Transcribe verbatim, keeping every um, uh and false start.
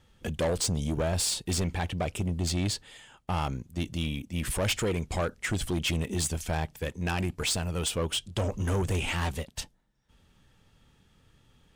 adults in the U S is impacted by kidney disease. Um, the, the, the frustrating part, truthfully, Gina, is the fact that ninety percent of those folks don't know they have it.